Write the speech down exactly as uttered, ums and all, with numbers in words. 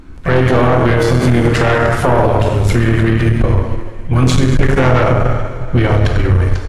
Pray God we have something of a track to follow to the three degree depot. Once we pick that up, we ought to be right.